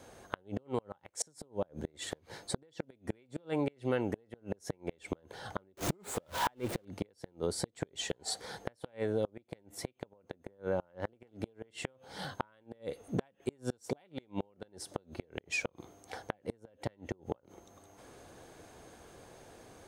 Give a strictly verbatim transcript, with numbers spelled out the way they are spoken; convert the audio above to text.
and we don't want excessive vibration. So there should be gradual engagement, gradual disengagement, and we prefer helical gears in those situations. That's why uh, we can think about the gear, uh, helical gear ratio, and uh, that is slightly more than is per gear ratio. That is a ten to one.